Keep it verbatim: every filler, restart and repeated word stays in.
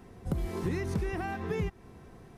इश्क है